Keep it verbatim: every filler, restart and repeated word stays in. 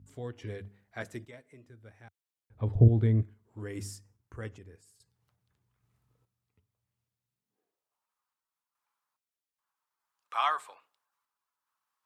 fortunate as to get into the habit of holding race prejudice. Powerful.